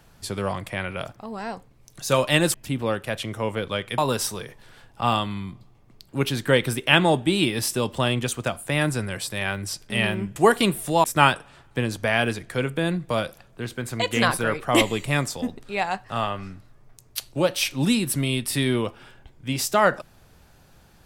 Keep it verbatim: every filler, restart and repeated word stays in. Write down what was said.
So they're all in Canada. Oh, wow. So, and it's people are catching COVID like lawlessly, um, which is great because the M L B is still playing just without fans in their stands. Mm-hmm. And working flow, it's not been as bad as it could have been, but there's been some it's games that are probably canceled. Yeah. Um, which leads me to the start